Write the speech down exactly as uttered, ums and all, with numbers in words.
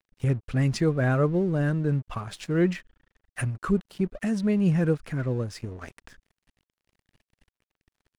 He had plenty of arable land and pasturage, and could keep as many head of cattle as he liked.